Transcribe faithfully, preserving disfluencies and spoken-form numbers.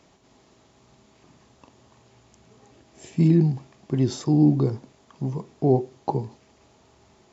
фильм прислуга в окко